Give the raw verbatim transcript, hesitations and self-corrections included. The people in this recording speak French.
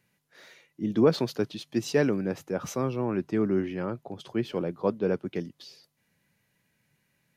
Il doit son statut spécial au monastère Saint-Jean le Théologien construit sur la grotte de l'Apocalypse.